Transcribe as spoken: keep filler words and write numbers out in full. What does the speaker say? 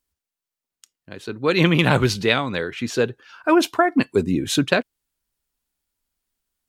I said, what do you mean I was down there? She said, I was pregnant with you. So technically,